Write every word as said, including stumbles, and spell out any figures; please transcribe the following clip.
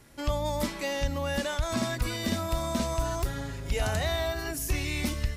Lo que no era yo, y a él sí